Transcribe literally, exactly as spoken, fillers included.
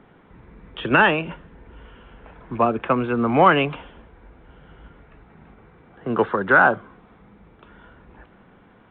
Tonight, Bobby comes in the morning and go for a drive.